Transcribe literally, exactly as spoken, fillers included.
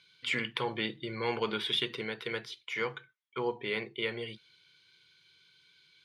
Betül Tanbay est membre de sociétés mathématiques turques, européennes et américaines.